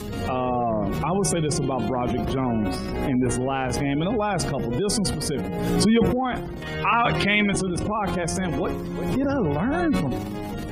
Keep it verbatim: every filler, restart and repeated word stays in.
Uh, I would say this about Broderick Jones in this last game, and the last couple, this one specific. To your point, I came into this podcast saying, what, what did I learn from him?